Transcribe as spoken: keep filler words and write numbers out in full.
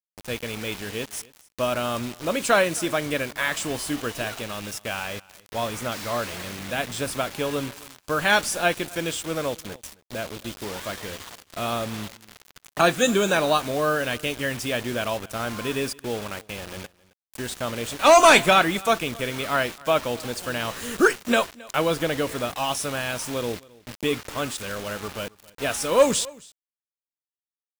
take any major hits. But um, let me try and see if I can get an actual super attack in on this guy while he's not guarding, and that just about killed him. Perhaps I could finish with an ultimate. That would be cool if I could. Um, I've been doing that a lot more, and I can't guarantee I do that all the time, but it is cool when I can. And fierce combination. Oh my god, are you fucking kidding me? Alright, fuck ultimates for now. No, I was gonna go for the awesome-ass little big punch there or whatever, but yeah, so, oh, sh